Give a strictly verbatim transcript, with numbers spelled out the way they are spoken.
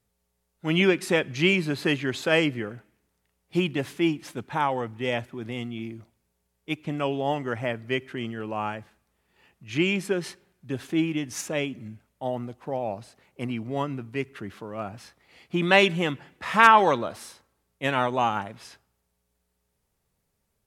When you accept Jesus as your Savior, He defeats the power of death within you. It can no longer have victory in your life. Jesus defeated Satan on the cross, and He won the victory for us. He made him powerless in our lives.